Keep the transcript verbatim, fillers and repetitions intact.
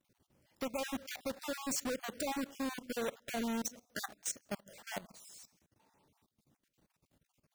The one that begins with a donkey will end at a cross.